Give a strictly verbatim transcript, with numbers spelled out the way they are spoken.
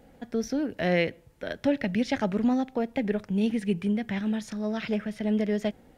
Атуусу только бир жака бурмалап коет да, бирок негизги динде пайгамбар саллаллаху алейхи ва саллям деле өзү